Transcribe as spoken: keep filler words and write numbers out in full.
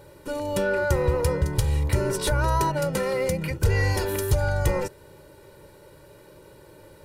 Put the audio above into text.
the world, 'cause trying to make a difference